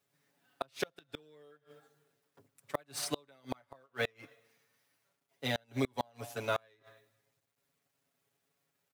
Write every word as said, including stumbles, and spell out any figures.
I shut the door, tried to slow down my heart rate, and move on with the night.